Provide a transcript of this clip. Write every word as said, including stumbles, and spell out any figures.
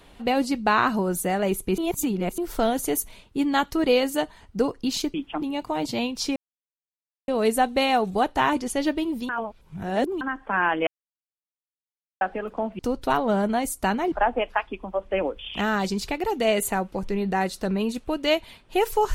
Isabel de Barros, ela é especialista em infâncias e natureza do Instituto com a gente. Oi, Isabel, boa tarde, seja bem-vinda. Olá, Natália, pelo convite. Instituto Alana está na... Prazer estar aqui com você hoje. Ah, a gente que agradece a oportunidade também de poder reforçar